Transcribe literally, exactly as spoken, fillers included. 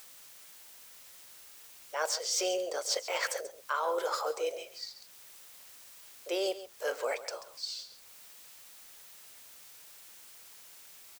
Laat ze zien dat ze echt een oude godin is. Diepe wortels.